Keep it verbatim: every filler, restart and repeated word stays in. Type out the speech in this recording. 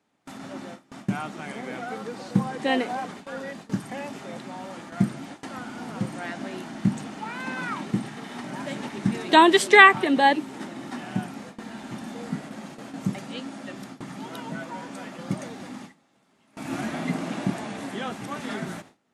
Now it's not going to go. Done it. Don't distract him, bud. I jinxed him. You know, it's funny.